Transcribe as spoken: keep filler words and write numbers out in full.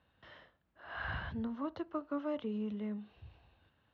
ну вот и поговорили